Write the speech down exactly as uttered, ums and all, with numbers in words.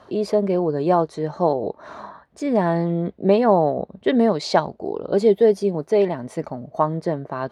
医生给我的药之后，既然没有就没有效果了，而且最近我这一两次恐慌症发